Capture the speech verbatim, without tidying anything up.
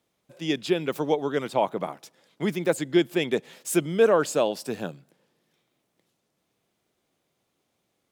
the agenda for what we're going to talk about. We think that's a good thing, to submit ourselves to him.